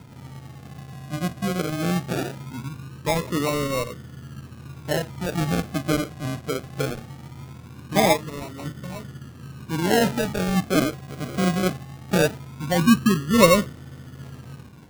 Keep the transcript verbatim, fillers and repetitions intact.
this mental doctor uh, hospital investigate and said that God on my side, but also that that if I do good work,